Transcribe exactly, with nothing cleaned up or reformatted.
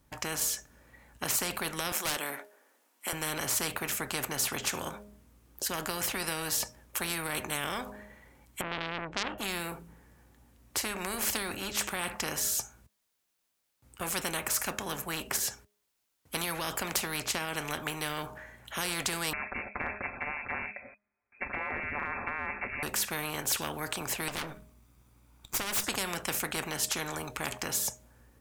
practice a sacred love letter and then a sacred forgiveness ritual. So I'll go through those for you right now, and I invite you to move through each practice over the next couple of weeks. And you're welcome to reach out and let me know how you're doing, experienced while working through them. So let's begin with the forgiveness journaling practice.